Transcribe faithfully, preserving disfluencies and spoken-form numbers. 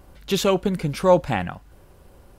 just open Control Panel.